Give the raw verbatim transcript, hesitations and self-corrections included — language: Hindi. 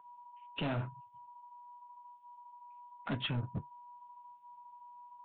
क्या? अच्छा।